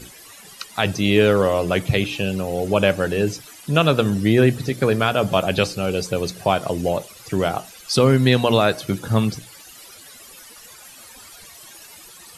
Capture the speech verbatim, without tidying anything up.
idea or location or whatever it is. None of them really particularly matter, but I just noticed there was quite a lot throughout. So, Mere Modelites, we've come to